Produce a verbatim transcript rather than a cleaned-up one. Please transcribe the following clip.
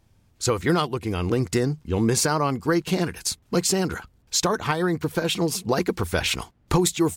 So if you're not looking on LinkedIn, you'll miss out on great candidates like Sandra. Start hiring professionals like a professional. Post your